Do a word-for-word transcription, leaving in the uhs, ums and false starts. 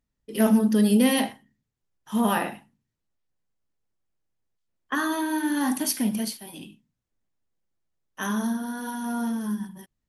いや、本当にね。はい。ああ、確かに確かに。ああ、